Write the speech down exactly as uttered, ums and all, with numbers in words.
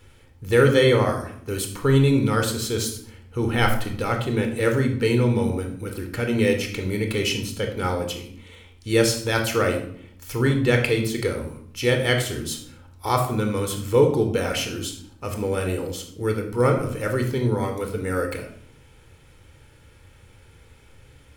There they are, those preening narcissists who have to document every banal moment with their cutting-edge communications technology. Yes, that's right. Three decades ago, Gen Xers, often the most vocal bashers of millennials, were the brunt of everything wrong with America.